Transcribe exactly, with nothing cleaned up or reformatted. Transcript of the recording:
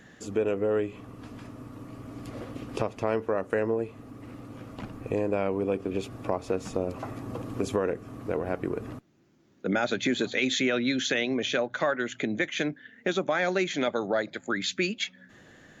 It's been a very tough time for our family, and uh, we'd like to just process uh, this verdict that we're happy with. The Massachusetts A C L U saying Michelle Carter's conviction is a violation of her right to free speech